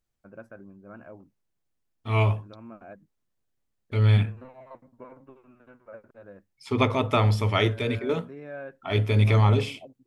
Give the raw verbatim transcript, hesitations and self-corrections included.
المدرسة اللي من زمان قوي، اه. اللي هم قد تمام. نقعد برضه نبقى تلاتة. صوتك قطع يا مصطفى، عيد تاني كده. وليا عيد اتنين تاني كده، صحاب تانيين معلش.